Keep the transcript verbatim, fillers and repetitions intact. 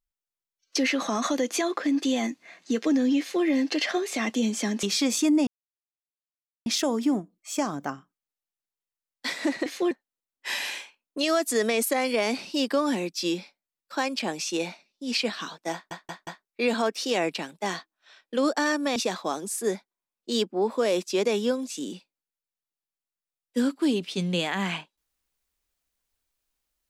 就是皇后的交坤殿，也不能与夫人这超侠殿相比。李氏心内受用，笑道：“夫人，你我姊妹三人一宫而居，宽敞些亦是好的。日后替儿长大，卢阿妹下皇嗣，亦不会觉得拥挤。得贵嫔怜爱。”